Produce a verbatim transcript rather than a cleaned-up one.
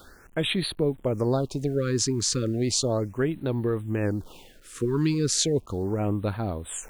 As she spoke, by the light of the rising sun, we saw a great number of men forming a circle round the house.